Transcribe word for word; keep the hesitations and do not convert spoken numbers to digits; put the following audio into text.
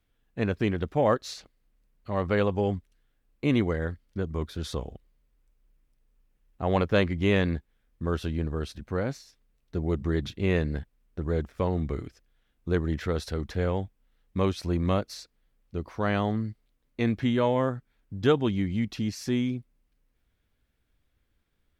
and Athena Departs are available anywhere that books are sold. I want to thank again Mercer University Press, the Woodbridge Inn, the Red Phone Booth, Liberty Trust Hotel, Mostly Mutts, The Crown, N P R, W U T C,